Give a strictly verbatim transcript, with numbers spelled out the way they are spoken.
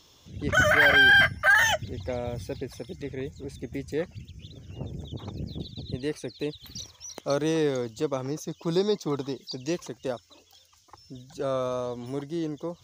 एक प्यारी एक सफ़ेद सफ़ेद दिख रही है उसके पीछे, ये देख सकते हैं। और ये जब हम इसे खुले में छोड़ दें तो देख सकते हैं आप मुर्गी इनको